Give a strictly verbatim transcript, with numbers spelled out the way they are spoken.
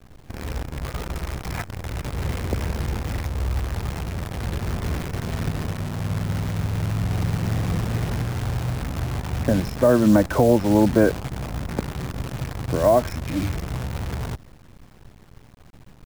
Kind of starving my coals a little bit for oxygen.